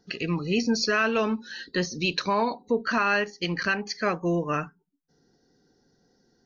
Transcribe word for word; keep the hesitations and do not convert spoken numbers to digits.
im Riesenslalom des Vitron-Pokals in Kranjska Gora.